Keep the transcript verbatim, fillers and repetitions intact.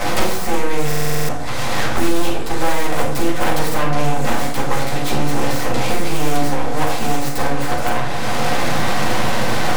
this series, we develop a deep understanding of the work of Jesus and who he is and what he has done for us.